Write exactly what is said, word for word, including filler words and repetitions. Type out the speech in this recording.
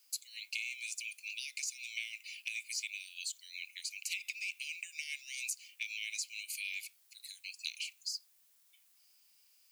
scoring game is with Marcus on the mound. I think we see another low scoring one here. So I'm taking the under nine runs at minus one oh five for Cardinals Nationals.